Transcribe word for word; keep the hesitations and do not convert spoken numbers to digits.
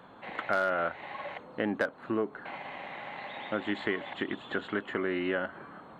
uh, in-depth look. As you see, it's, it's just literally uh,